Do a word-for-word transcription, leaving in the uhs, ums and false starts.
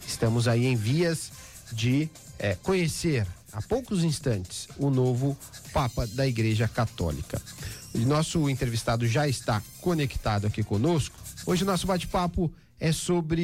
Estamos aí em vias de é, conhecer há poucos instantes o novo Papa da Igreja Católica. O nosso entrevistado já está conectado aqui conosco. Hoje o nosso bate-papo é sobre